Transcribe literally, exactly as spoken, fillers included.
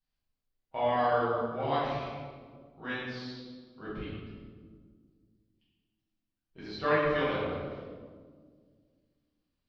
are wash, rinse, repeat. Is it starting to feel that way?